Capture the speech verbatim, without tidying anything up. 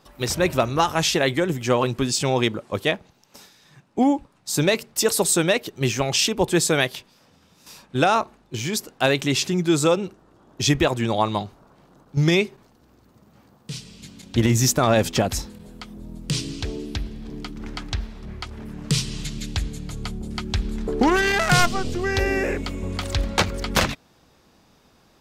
Mais ce mec va m'arracher la gueule vu que je vais avoir une position horrible, ok? Ou ce mec tire sur ce mec, mais je vais en chier pour tuer ce mec. Là, juste avec les schlings de zone, j'ai perdu normalement. Mais il existe un rêve, chat. We have a dream!